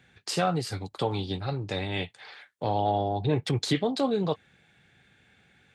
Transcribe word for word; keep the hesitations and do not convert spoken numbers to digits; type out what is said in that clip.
치안이 제일 걱정이긴 한데 어 그냥 좀 기본적인 것